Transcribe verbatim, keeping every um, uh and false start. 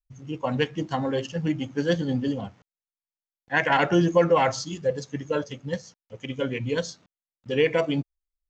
to convective thermal resistance, which decreases with increasing R two. At R two is equal to R C, that is critical thickness or critical radius, the rate of